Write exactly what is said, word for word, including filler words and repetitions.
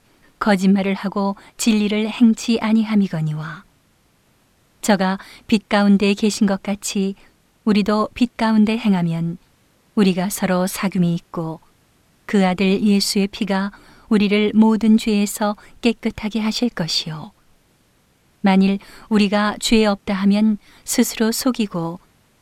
거짓말을 하고 진리를 행치 아니함이거니와 저가 빛 가운데 계신 것 같이 우리도 빛 가운데 행하면 우리가 서로 사귐이 있고 그 아들 예수의 피가 우리를 모든 죄에서 깨끗하게 하실 것이요 만일 우리가 죄 없다 하면 스스로 속이고